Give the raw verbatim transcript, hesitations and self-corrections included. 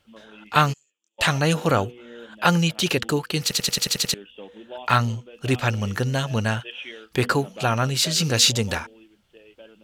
आं थांनाय हराव आंनि टिकेटखौ केनसेल आं रिफान्ड मोनगोन ना मोना बेखौ लानानैसो जिंगा सिदों दा।